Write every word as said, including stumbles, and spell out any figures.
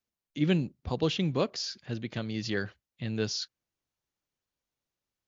even publishing books has become easier in this